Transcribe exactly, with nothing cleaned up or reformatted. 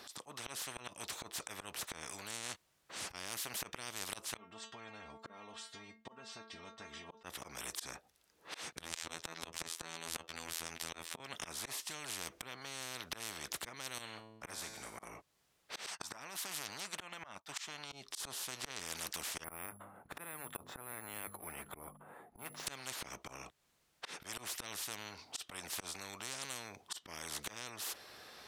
jste odhlasovala odchod z Evropské unie a já jsem se právě vracel do Spojeného království po deseti letech života v Americe. Když letadlo přistálo, zapnul jsem telefon a zjistil, že premiér David Cameron rezignoval. Zdálo se, že nikdo nemá tušení, co se děje, natož já, kterému to celé nějak uniklo. Nic jsem nechápal. Vyrůstal jsem s princeznou Dianou, Spice Girls,